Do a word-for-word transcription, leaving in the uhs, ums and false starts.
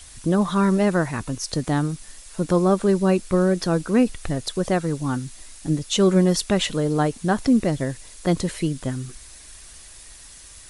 No harm ever happens to them, for the lovely white birds are great pets with everyone, and the children especially like nothing better than to feed them.